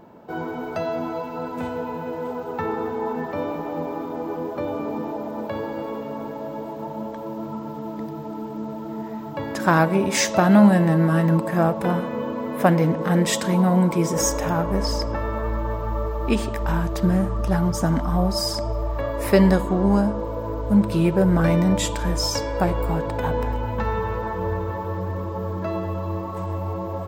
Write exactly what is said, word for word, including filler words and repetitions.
Trage ich Spannungen in meinem Körper von den Anstrengungen dieses Tages? Ich atme langsam aus, finde Ruhe und gebe meinen Stress bei Gott ab.